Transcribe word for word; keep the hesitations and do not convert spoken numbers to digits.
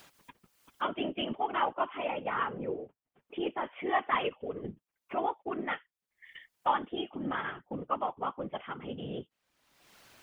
เอาจริงๆพวกเราก็พยายามอยู่ที่จะเชื่อใจคุณเพราะว่าคุณน่ะตอนที่คุณมาคุณก็บอกว่าคุณจะทำให้ดี